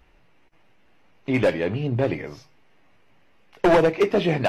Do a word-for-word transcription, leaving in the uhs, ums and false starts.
إلى اليمين بليز. ولك اتجه